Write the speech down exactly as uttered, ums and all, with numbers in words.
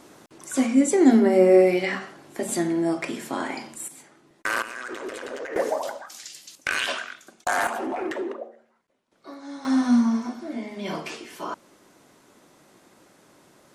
So who's in the mood for some milky fights? Oh, milky fight.